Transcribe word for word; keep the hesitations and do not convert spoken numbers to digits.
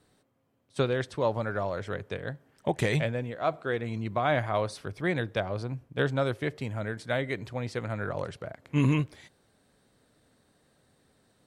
So there's twelve hundred dollars right there. Okay. And then you're upgrading and you buy a house for three hundred thousand dollars. There's another fifteen hundred dollars. So now you're getting twenty-seven hundred dollars back. Mm-hmm.